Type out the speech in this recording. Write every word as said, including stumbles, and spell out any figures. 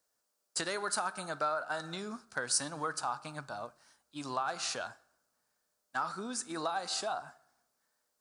Today we're talking about a new person. We're talking about Elisha. Now, who's Elisha?